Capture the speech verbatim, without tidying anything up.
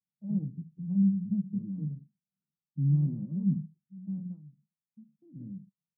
Evet. Nasıl olalım? Bunlarla var ama. Evet.